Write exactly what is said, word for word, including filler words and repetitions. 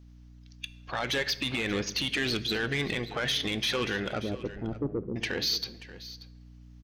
Projects begin with teachers observing and questioning children about the topic of interest.